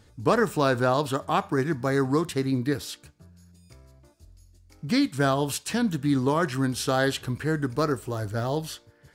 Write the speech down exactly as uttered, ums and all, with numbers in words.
Butterfly valves are operated by a rotating disc. Gate valves tend to be larger in size compared to butterfly valves,